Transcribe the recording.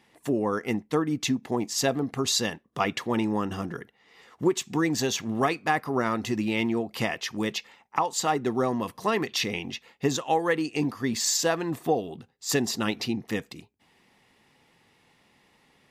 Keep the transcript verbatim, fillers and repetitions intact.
four and thirty-two point seven percent by twenty-one hundred. Which brings us right back around to the annual catch, which, outside the realm of climate change, has already increased sevenfold since nineteen fifty.